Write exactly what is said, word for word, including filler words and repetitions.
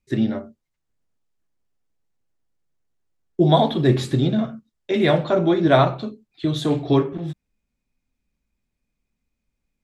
Dextrina. O maltodextrina, ele é um carboidrato que o seu corpo